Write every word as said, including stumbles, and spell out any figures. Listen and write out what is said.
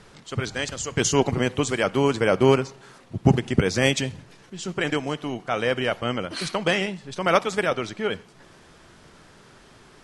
Senhor presidente, na sua pessoa, cumprimento todos os vereadores, vereadoras, o público aqui presente. Me surpreendeu muito o Caleb e a Pâmela. Vocês estão bem, hein? Vocês estão melhor que os vereadores aqui, ué?